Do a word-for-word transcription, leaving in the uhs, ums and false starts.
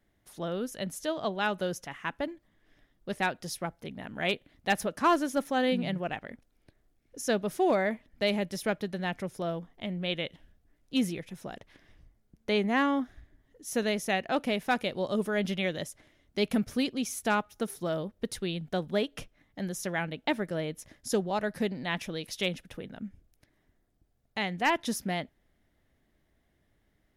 flows and still allow those to happen without disrupting them, right? That's what causes the flooding mm-hmm. and whatever. So before, they had disrupted the natural flow and made it easier to flood. They now, so they said, okay, fuck it, we'll over-engineer this. They completely stopped the flow between the lake and the surrounding Everglades, so water couldn't naturally exchange between them. And that just meant